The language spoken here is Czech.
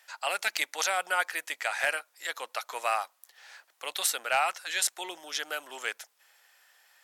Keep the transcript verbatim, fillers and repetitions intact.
ale taky pořádná kritika her jako taková. Proto jsem rád, že spolu můžeme mluvit.